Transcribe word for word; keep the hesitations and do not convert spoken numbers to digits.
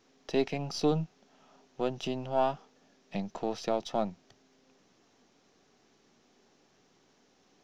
Tay Kheng Soon Wen Jinhua and Koh Seow Chuan